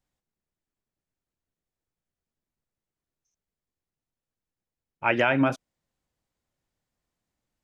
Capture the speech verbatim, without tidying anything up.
Allá hay más.